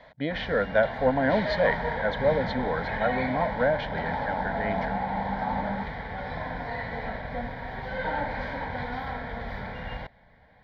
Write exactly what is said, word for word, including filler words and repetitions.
Be assured that for my own sake, as well as yours, I will not rashly encounter danger.